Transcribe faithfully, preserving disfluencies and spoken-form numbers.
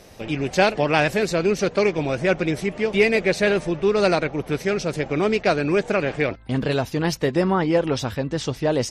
y luchar por la defensa de un sector que, como decía al principio, tiene que ser el futuro de la reconstrucción socioeconómica de nuestra región. En relación a este tema, ayer los agentes sociales